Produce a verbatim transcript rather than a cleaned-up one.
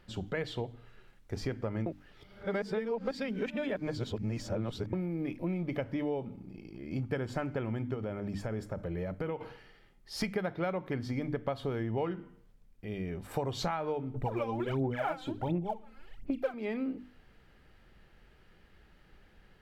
su peso, que ciertamente no sé, un, un indicativo interesante al momento de analizar esta pelea. Pero sí queda claro que el siguiente paso de Bivol, eh, forzado por la W B A, supongo, y también